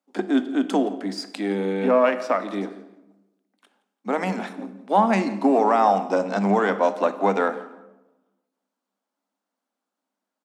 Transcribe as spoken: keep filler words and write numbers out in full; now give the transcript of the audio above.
utopisk uh, ja, exakt. idé. But I mean, why go around and, and worry about like whether